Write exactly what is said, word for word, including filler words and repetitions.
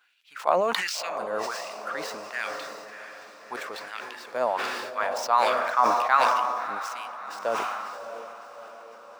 He followed his summoner with increasing doubt, which was now dispelled by a solemn comicality in the scene of the study.